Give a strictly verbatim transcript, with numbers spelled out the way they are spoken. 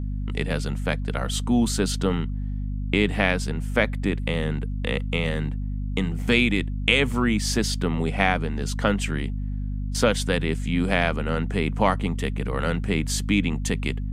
It has infected our school system. It has infected and and invaded every system we have in this country, such that if you have an unpaid parking ticket or an unpaid speeding ticket,